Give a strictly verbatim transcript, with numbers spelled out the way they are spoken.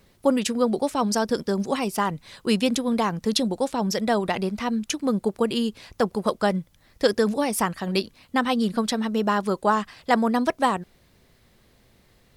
Quân ủy Trung ương Bộ Quốc phòng do Thượng tướng Vũ Hải Sản, Ủy viên Trung ương Đảng, Thứ trưởng Bộ Quốc phòng dẫn đầu đã đến thăm chúc mừng Cục Quân y, Tổng cục Hậu cần. Thượng tướng Vũ Hải Sản khẳng định năm hai nghìn không trăm hai mươi ba vừa qua là một năm vất vả.